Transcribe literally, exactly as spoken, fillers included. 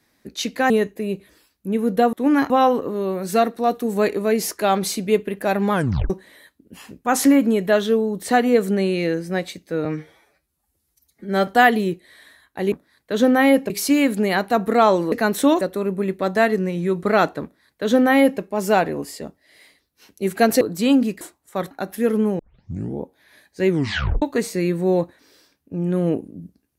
чеканит и не выдавал. Он давал зарплату войскам, себе прикарманивал. Последние даже у царевны, значит, Натальи, даже на это Алексеевны отобрал концов, которые были подарены ее братом. Даже на это позарился. И в конце деньги отвернул его за его жестокость, за его, ну,